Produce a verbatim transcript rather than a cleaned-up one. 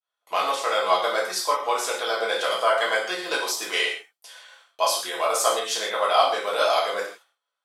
මනෝස්වරයන් අගමැති ස්කොට් මොරිසන්ට ලැබෙන ජනතා කැමැත්ත ඉහළ ගොස් තිබේ. පසුගිය වර සමීක්ෂණයට වඩා මෙවර අගමැති